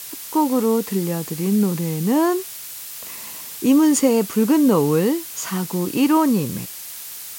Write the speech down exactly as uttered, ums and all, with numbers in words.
끝곡으로 들려드린 노래는 이문세의 붉은 노을, 사구일오 님의